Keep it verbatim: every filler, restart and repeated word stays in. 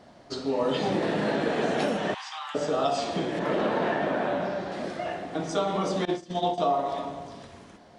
Explore. Sauce. And some of us made small talk.